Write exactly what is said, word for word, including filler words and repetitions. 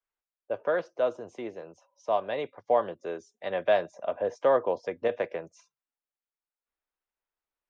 The first dozen seasons saw many performances and events of historical significance.